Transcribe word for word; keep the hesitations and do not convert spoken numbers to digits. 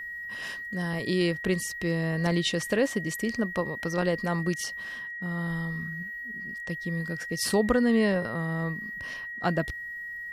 И, в принципе, наличие стресса действительно позволяет нам быть такими, как сказать, собранными, адаптивными,